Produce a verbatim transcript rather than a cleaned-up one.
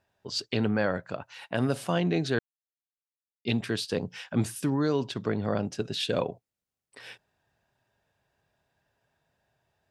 in America, and the findings are interesting. I'm thrilled to bring her onto the show.